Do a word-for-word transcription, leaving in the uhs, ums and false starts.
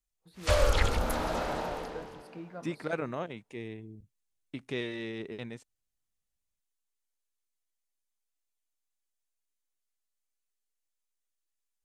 Sí, entonces que Sí, digamos claro, ¿no? Y que, y que en ese